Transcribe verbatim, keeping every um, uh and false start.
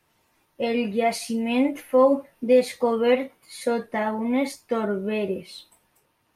El jaciment fou descobert sota unes torberes.